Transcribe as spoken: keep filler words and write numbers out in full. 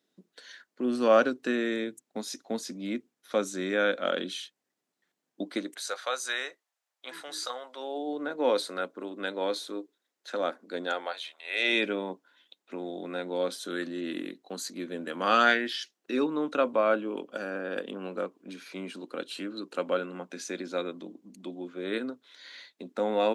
para o usuário ter cons- conseguir fazer a- as, o que ele precisa fazer em Uhum. função do negócio, né? Para o negócio, sei lá, ganhar mais dinheiro, para o negócio ele conseguir vender mais. Eu não trabalho eh, em um lugar de fins lucrativos, eu trabalho numa terceirizada do, do governo, então lá